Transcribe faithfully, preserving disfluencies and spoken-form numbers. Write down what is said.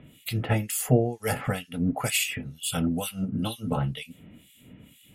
It contained four referendum questions and one non-binding.